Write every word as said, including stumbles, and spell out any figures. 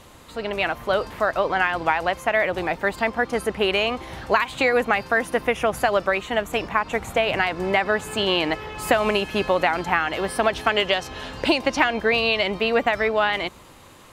Actually going to be on a float for Oatland Island Wildlife Center. It'll be my first time participating. Last year was my first official celebration of Saint Patrick's Day, and I've never seen so many people downtown. It was so much fun to just paint the town green and be with everyone.